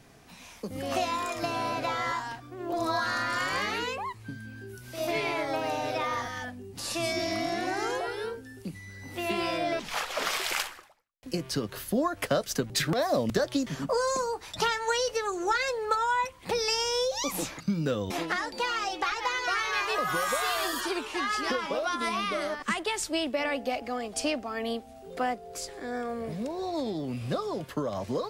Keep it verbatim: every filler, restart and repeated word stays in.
Fill it up, one. Fill it up, two. Fill it... It took four cups to drown Ducky. Ooh, can we do one more, please? No. Okay, bye-bye. Bye-bye. Did a good job. Bye-bye. I guess we'd better get going too, Barney. But, um... Oh, no problem.